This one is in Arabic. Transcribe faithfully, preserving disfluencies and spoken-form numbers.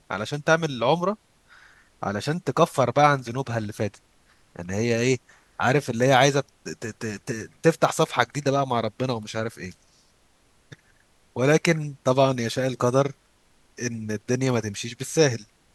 علشان تعمل العمره، علشان تكفر بقى عن ذنوبها اللي فاتت. يعني هي ايه، عارف اللي هي عايزه ت- ت- ت- تفتح صفحه جديده بقى مع ربنا ومش عارف ايه. ولكن طبعا يشاء القدر ان الدنيا ما تمشيش بالساهل.